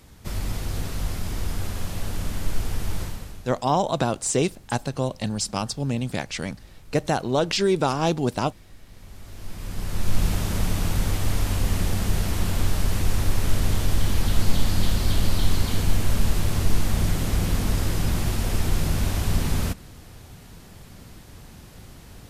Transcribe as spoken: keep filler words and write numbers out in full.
They're all about safe, ethical, and responsible manufacturing. Get that luxury vibe without...